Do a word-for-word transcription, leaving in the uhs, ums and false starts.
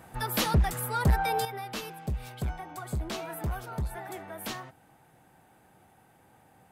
То все так сложно, ты ненавидишь. Жить так больше невозможно, закрыть глаза.